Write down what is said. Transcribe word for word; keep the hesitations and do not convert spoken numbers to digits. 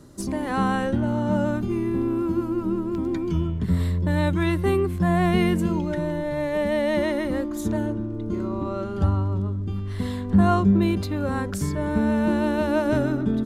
Say I love you, everything fades away except your love. Help me to accept